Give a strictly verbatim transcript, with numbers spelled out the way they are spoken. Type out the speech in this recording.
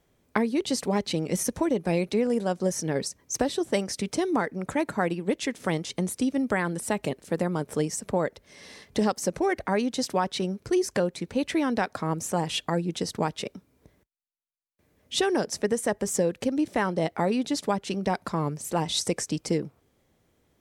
Are You Just Watching is supported by our dearly loved listeners. Special thanks to Tim Martin, Craig Hardy, Richard French, and Stephen Brown the Second for their monthly support. To help support Are You Just Watching, please go to patreon.com slash Are You Just Watching. Show notes for this episode can be found at areyoujustwatching.com slash 62.